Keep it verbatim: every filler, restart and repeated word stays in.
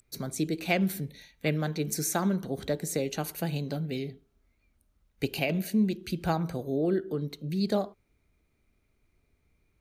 muss man sie bekämpfen, wenn man den Zusammenbruch der Gesellschaft verhindern will. Bekämpfen mit Pipamperol und wieder